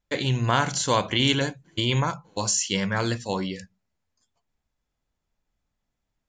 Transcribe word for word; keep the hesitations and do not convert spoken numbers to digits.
in marzo-aprile prima o assieme alle foglie.